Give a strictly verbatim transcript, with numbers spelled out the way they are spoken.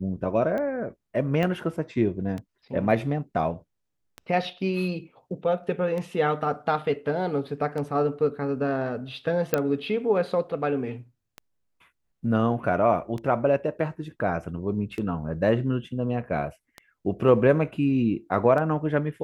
muito. Agora é, é menos cansativo, né? É Sim. mais mental. Você acha que o próprio tempo presencial tá, tá afetando? Você tá cansado por causa da distância, algo do tipo, ou é só o trabalho mesmo? Não, cara, ó, o trabalho é até perto de casa, não vou mentir, não. É dez minutinhos da minha casa. O problema é que agora não, que eu já me